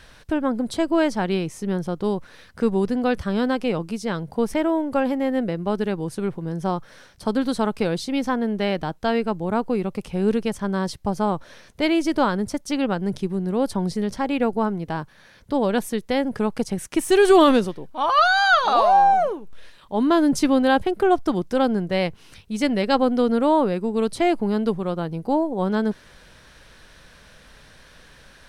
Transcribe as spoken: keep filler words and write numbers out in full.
만큼 최고의 자리에 있으면서도 그 모든 걸 당연하게 여기지 않고 새로운 걸 해내는 멤버들의 모습을 보면서 저들도 저렇게 열심히 사는데 나 따위가 뭐라고 이렇게 게으르게 사나 싶어서 때리지도 않은 채찍을 맞는 기분으로 정신을 차리려고 합니다. 또 어렸을 땐 그렇게 잭스키스를 좋아하면서도 엄마 눈치 보느라 팬클럽도 못 들었는데 이젠 내가 번 돈으로 외국으로 최애 공연도 보러 다니고 원하는